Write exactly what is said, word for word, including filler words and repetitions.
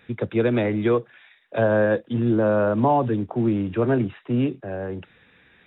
di capire meglio eh, il modo in cui i giornalisti, eh,